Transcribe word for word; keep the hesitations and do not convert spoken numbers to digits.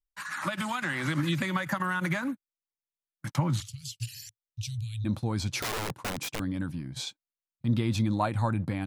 You might be wondering, is it, you think it might come around again? I told you. Joe Biden employs a charming approach during interviews, engaging in lighthearted banter